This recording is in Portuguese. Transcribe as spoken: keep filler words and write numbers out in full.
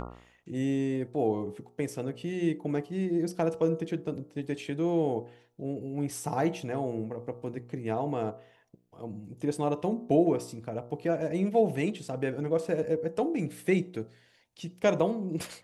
E, pô, eu fico pensando que como é que os caras podem ter tido, tanto- ter ter tido um, um insight, né? Um, pra, pra poder criar uma, uma trilha sonora tão boa, assim, cara. Porque é, é envolvente, sabe? O negócio é, é- é tão bem feito que, cara, dá um.